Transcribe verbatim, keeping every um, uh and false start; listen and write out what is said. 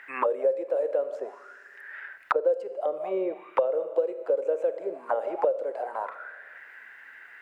मर्यादित आहेत आमचे. कदाचित आम्ही पारंपरिक कर्जासाठी नाही पात्र ठरणार.